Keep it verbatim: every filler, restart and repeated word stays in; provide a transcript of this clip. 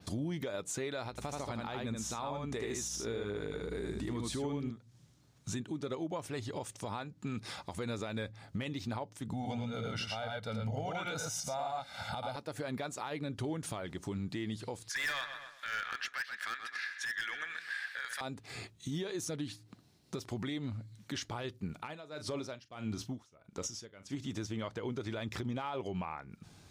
ruhiger Erzähler, hat fast auch einen eigenen Sound, der ist, äh, die Emotionen sind unter der Oberfläche oft vorhanden, auch wenn er seine männlichen Hauptfiguren äh, beschreibt, dann brodelt es zwar, aber er hat dafür einen ganz eigenen Tonfall gefunden, den ich oft sehr äh, ansprechend fand, sehr gelungen äh, fand. Hier ist natürlich das Problem gespalten. Einerseits soll es ein spannendes Buch sein, das ist ja ganz wichtig, deswegen auch der Untertitel ein Kriminalroman.